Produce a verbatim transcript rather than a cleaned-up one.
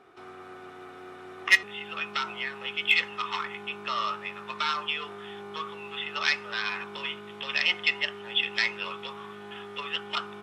Xin lỗi anh Bằng nha, mấy cái chuyện mà hỏi cái cờ này nó có bao nhiêu, tôi không xin lỗi anh là tôi tôi đã hết kiên nhẫn với chuyện anh rồi, tôi tôi rất bận.